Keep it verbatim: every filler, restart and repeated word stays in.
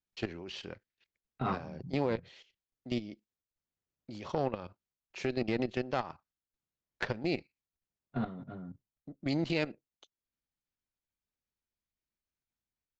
是如此。呃，因为你以后呢，随着年龄增大，肯定，嗯嗯，明天